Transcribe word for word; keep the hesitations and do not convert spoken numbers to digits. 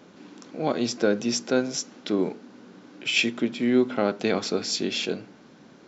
what is the distance to Shitoryu Karate Association